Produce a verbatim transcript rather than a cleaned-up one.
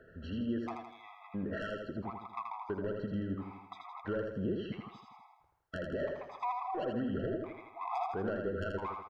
Genius and asked what to do address the issue. I guess. I really hope. Then I don't have a